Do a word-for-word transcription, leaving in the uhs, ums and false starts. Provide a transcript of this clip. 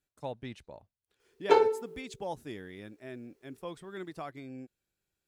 called beach ball. Yeah, it's the beach ball theory. And, and, and folks, we're going to be talking